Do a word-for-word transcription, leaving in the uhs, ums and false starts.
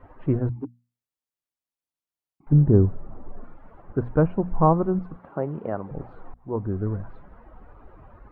She has can do. The special providence of tiny animals will do the rest.